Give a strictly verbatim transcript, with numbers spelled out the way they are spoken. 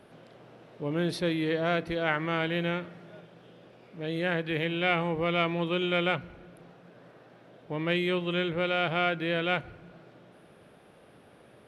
ومن سيئات أعمالنا من يهده الله فلا مضل له ومن يضلل فلا هادي له